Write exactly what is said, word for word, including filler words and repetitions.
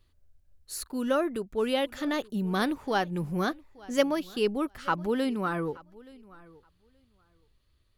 স্কুলৰ দুপৰীয়াৰ খানা ইমান সোৱাদ নোহোৱা যে মই সেইবোৰ খাবলৈ নোৱাৰোঁ।